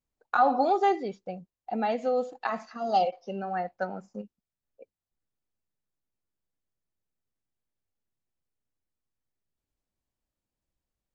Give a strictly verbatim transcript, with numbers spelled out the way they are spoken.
Alguns existem. É mais os, as ralé que não é tão assim.